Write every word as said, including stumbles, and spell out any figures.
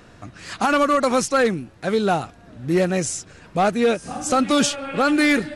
ආනමඩුවට first time ඇවිල්ලා බී එන් S භාතිය සන්තෝෂ් රන්දීර්